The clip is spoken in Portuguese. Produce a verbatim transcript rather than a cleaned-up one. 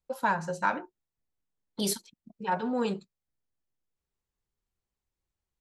eu faça, sabe? Isso tem me ajudado muito.